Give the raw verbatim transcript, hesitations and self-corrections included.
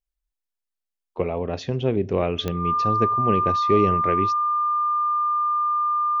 Col·laboracions habituals en mitjans de comunicació i en revistes.